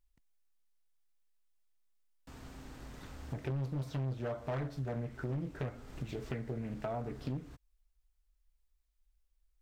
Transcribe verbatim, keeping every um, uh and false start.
Aqui nós mostramos já parte da mecânica que já foi implementada aqui.